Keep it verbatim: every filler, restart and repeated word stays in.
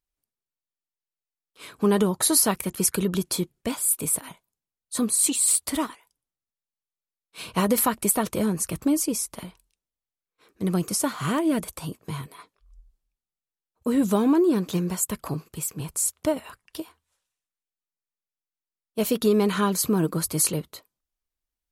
Hon hade också sagt att vi skulle bli typ bästisar, som systrar. Jag hade faktiskt alltid önskat mig en syster. Men det var inte så här jag hade tänkt med henne. Och hur var man egentligen bästa kompis med ett spöke? Jag fick i mig en halv smörgås till slut.